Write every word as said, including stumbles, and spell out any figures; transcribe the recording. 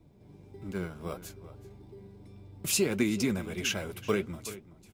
Да вот. Все до единого решают прыгнуть.